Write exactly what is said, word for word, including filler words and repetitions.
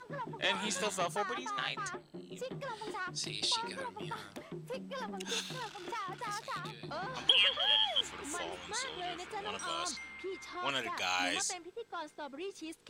And he still fell for, but he's nineteen. See, she got me, huh? For the fallen soldier, one of us, one of the guys.